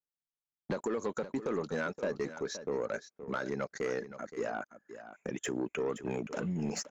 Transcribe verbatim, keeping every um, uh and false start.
Da quello che ho capito l'ordinanza è del questore, immagino che abbia ricevuto ordini dal ministro.